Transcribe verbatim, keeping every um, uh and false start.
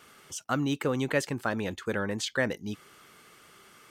I'm Nico, and you guys can find me on Twitter and Instagram at Nico.